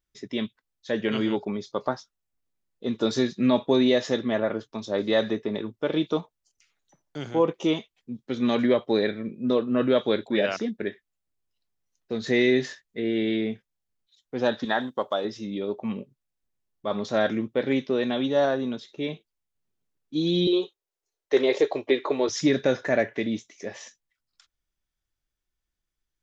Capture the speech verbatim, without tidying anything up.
ese tiempo. O sea, yo no uh-huh. vivo con mis papás. Entonces no podía hacerme a la responsabilidad de tener un perrito uh-huh. porque pues no lo iba a poder, no, no lo iba a poder cuidar Cuidar. siempre. Entonces, eh, pues al final mi papá decidió como, vamos a darle un perrito de Navidad y no sé qué. Y tenía que cumplir como ciertas características.